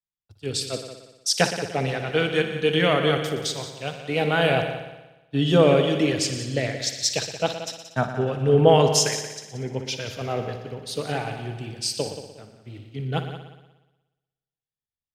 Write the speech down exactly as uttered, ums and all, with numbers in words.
Just att skatteplanera, det, det du gör, du gör två saker. Det ena är att du gör ju det som är lägst beskattat. Ja. Och normalt sett, om vi bortser från arbete då, så är det ju det staten vill gynna.